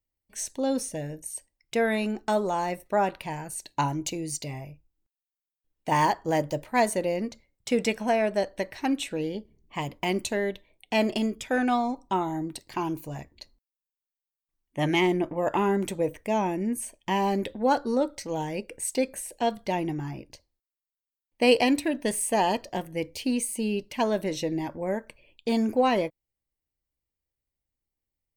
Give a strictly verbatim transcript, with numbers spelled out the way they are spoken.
explosives during a live broadcast on Tuesday. That led the president to declare that the country had entered an internal armed conflict. The men were armed with guns and what looked like sticks of dynamite. They entered the set of the T C television network in Guayaquil.